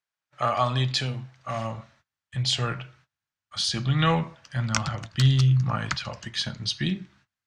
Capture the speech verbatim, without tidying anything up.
uh, I'll need to uh, insert a sibling node, and I'll have B, my topic sentence B.